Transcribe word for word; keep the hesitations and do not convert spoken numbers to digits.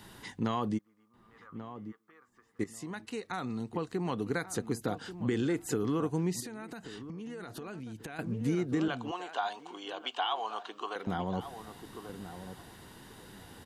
no, di, no, di ma che hanno in qualche modo, grazie a questa bellezza della loro commissionata, migliorato la vita di, della comunità in cui abitavano, che governavano.